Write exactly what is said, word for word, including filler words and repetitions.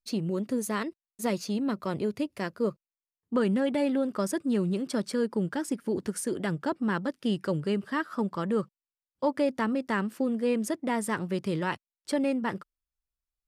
chỉ muốn thư giãn, giải trí mà còn yêu thích cá cược. Bởi nơi đây luôn có rất nhiều những trò chơi cùng các dịch vụ thực sự đẳng cấp mà bất kỳ cổng game khác không có được. OK tám mươi tám Full Game rất đa dạng về thể loại, cho nên bạn